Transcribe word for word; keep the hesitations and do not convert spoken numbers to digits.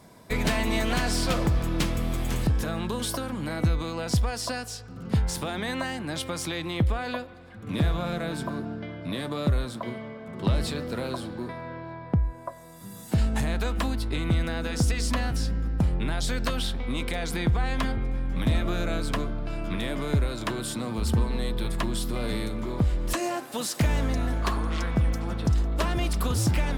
Когда не нашел, там был шторм, надо было спасаться. Вспоминай наш последний полет. Небо разбуд, небо разбуд, плачет разбуд. Это путь, и не надо стесняться. Наши души не каждый поймет. Мне бы разбуд, мне бы разбуд, снова вспомнить тот вкус твоих губ. Ты отпускай меня, хуже не будет. Память кусками